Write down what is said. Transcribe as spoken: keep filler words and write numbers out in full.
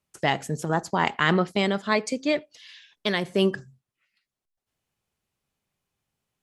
aspects. And so that's why I'm a fan of high ticket. And I think